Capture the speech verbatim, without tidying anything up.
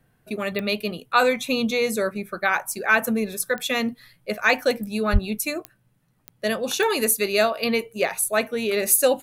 If you wanted to make any other changes or if you forgot to add something in the description, if I click view on YouTube, then it will show me this video. And it, yes, likely it is still